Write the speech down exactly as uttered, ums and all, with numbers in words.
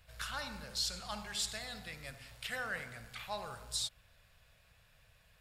kindness and understanding and caring and tolerance.